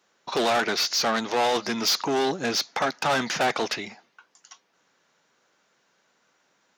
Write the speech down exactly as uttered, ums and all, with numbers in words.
Local artists are involved in the school as part-time faculty.